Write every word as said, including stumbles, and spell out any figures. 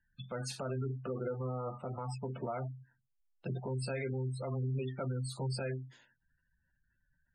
participarem do programa Farmácia Popular. Tanto consegue alguns, alguns medicamentos, consegue.